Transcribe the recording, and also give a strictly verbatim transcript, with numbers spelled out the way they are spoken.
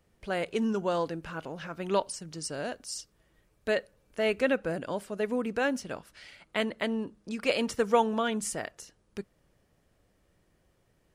player in the world in paddle having lots of desserts, but they're going to burn it off, or they've already burnt it off. And and you get into the wrong mindset.